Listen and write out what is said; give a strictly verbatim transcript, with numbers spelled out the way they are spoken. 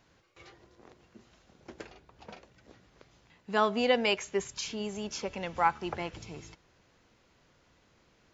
Velveeta makes this cheesy chicken and broccoli bake taste